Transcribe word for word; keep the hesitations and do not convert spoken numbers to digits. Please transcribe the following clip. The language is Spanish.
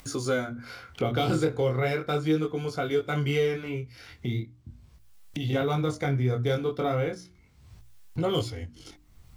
o sea, lo acabas de correr, estás viendo cómo salió tan bien y, y, y ya lo andas candidateando otra vez. No lo sé.